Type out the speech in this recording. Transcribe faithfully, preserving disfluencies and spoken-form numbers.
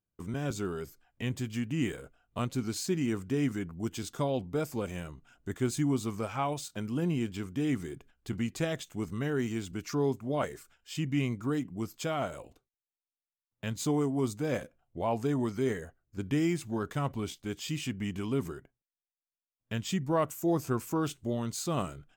of Nazareth into Judea, unto the city of David, which is called Bethlehem, because he was of the house and lineage of David, to be taxed with Mary his betrothed wife, she being great with child. And so it was that, while they were there, the days were accomplished that she should be delivered. And she brought forth her firstborn son,